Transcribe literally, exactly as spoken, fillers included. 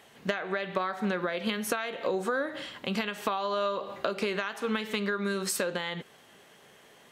that red bar from the right hand side over and kind of follow, okay, that's when my finger moves, so then